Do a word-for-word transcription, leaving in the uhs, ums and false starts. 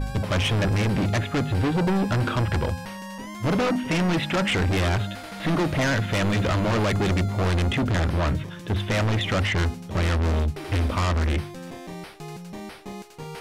a question that made the experts visibly uncomfortable. What about family structure, he asked. Single-parent families are more likely to be poor than two-parent ones. Does family structure play a role in poverty?